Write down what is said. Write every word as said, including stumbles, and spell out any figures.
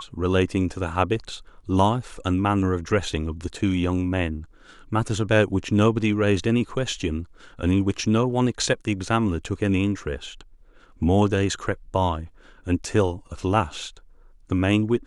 books relating to the habits, life and manner of dressing of the two young men, matters about which nobody raised any question and in which no one except the examiner took any interest. More days crept by, until, at last, the main witness